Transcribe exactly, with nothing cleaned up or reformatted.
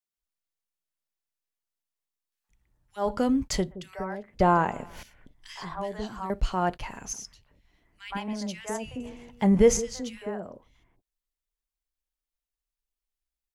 Welcome to Dark Dive, a Health and Horror podcast. My name is Jessie, and this is Joe.